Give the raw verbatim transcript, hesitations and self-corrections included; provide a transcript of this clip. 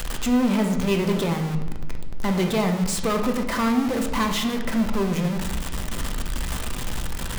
Julie hesitated again, and again spoke with a kind of passionate composure.